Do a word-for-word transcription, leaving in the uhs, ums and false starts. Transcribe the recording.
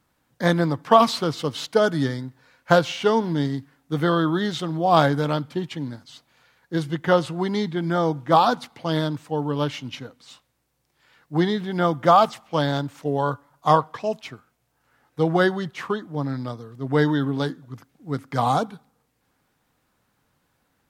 and in the process of studying has shown me the very reason why that I'm teaching this is because we need to know God's plan for relationships. We need to know God's plan for our culture, the way we treat one another, the way we relate with, with God,